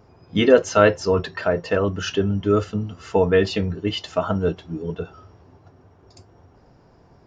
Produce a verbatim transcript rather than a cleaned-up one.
Jederzeit sollte Keitel bestimmen dürfen, vor welchem Gericht verhandelt würde.